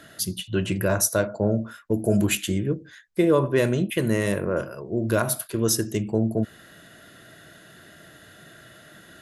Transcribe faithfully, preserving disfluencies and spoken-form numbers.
sentido de gastar com o combustível, porque obviamente, né, o gasto que você tem com o